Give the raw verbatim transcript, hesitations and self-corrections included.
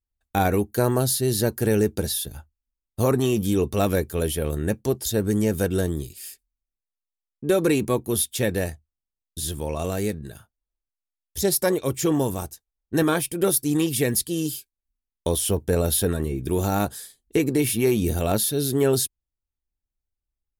a rukama si zakryli prsa. Horní díl plavek ležel nepotřebně vedle nich. Dobrý pokus, Čede, zvolala jedna. Přestaň očumovat, nemáš tu dost jiných ženských? Osopila se na něj druhá, i když její hlas zněl